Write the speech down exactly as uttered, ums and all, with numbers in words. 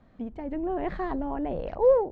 ดีใจจังเลยค่ะรอแล้ว